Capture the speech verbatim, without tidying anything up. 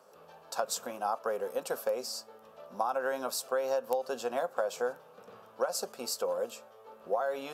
touchscreen operator interface, monitoring of spray head voltage and air pressure, recipe storage, wire